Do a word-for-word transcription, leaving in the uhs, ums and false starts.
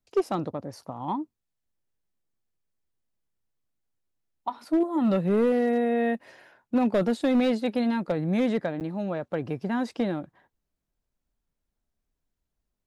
キキさんとかですか？あ、そうなんだ。へえ。なんか私のイメージ的になんかミュージカル、日本はやっぱり劇団四季の